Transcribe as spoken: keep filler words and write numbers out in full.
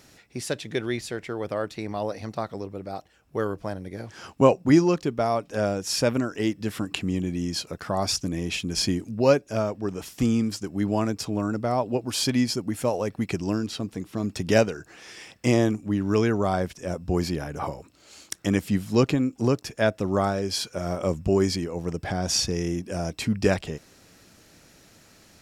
He's such a good researcher with our team. I'll let him talk a little bit about where we're planning to go. Well, we looked about uh, seven or eight different communities across the nation to see what uh, were the themes that we wanted to learn about, what were cities that we felt like we could learn something from together. And we really arrived at Boise, Idaho. And if you've looking, looked at the rise uh, of Boise over the past, say, uh, two decades,